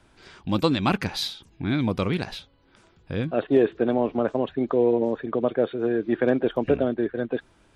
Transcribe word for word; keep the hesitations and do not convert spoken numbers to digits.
Un montón de marcas, ¿eh? Motorvilas. ¿Eh? Así es, tenemos manejamos cinco, cinco marcas eh, diferentes, completamente mm. diferentes,